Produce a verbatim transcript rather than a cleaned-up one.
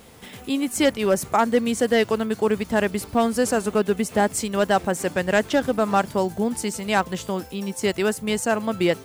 ინიციატივას პანდემიისა და ეკონომიკური ვითარების ფონზე საზოგადოების დაცინვა დაფასებენ, რაც შეეხება მმართველ გუნდს, ისინი აღნიშნულ ინიციატივას მიესალმებიან.